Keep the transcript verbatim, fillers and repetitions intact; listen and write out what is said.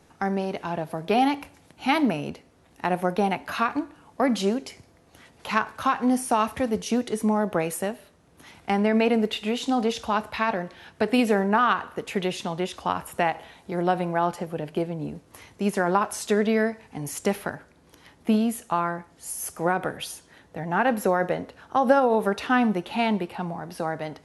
are made out of organic, handmade, out of organic cotton or jute. Cotton is softer, the jute is more abrasive, and they're made in the traditional dishcloth pattern, but these are not the traditional dishcloths that your loving relative would have given you. These are a lot sturdier and stiffer. These are scrubbers. They're not absorbent, although over time they can become more absorbent.